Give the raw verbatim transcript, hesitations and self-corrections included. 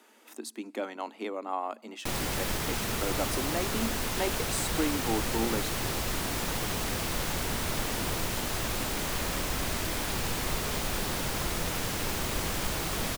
that's been going on here on our initial teacher education program. So maybe make it a springboard for all those.